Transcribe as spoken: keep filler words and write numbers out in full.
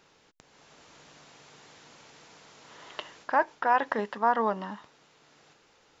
как каркает ворона